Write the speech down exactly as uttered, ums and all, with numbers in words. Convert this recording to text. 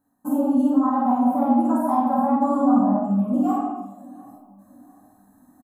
ये हमारा बेनिफिट भी और साइड का फैट दोनों कम करती है, ठीक है।